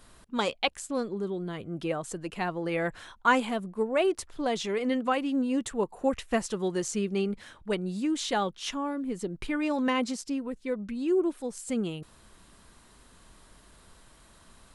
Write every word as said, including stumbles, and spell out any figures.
"My excellent little Nightingale," said the Cavalier, "I have great pleasure in inviting you to a court festival this evening, when you shall charm His Imperial Majesty with your beautiful singing."